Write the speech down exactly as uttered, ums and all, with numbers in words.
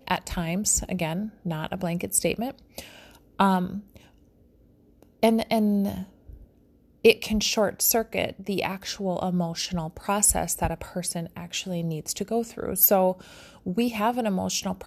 at times. Again, not a blanket statement. Um, and, and it can short circuit the actual emotional process that a person actually needs to go through. So we have an emotional